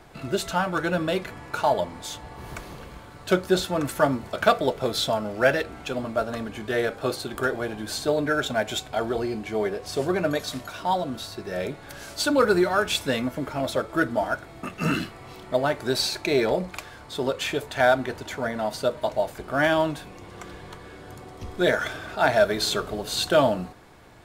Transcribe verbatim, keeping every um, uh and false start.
This time we're going to make columns. Took this one from a couple of posts on Reddit. A gentleman by the name of Judea posted a great way to do cylinders, and I just, I really enjoyed it. So we're going to make some columns today, similar to the arch thing from Commissar Gridmark. I like this scale, so let's shift tab and get the terrain offset up off the ground. There, I have a circle of stone.